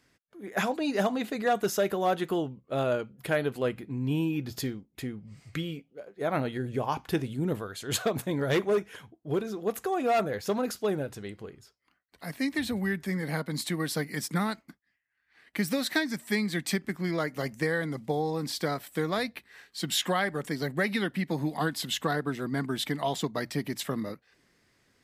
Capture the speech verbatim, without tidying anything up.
help me help me figure out the psychological uh, kind of like need to to be, I don't know, you're yop to the universe or something, right? Like, what is what's going on there? Someone explain that to me, please. I think there's a weird thing that happens too, where it's like it's not. Because those kinds of things are typically like like there in the bowl and stuff. They're like subscriber things. Like regular people who aren't subscribers or members can also buy tickets from a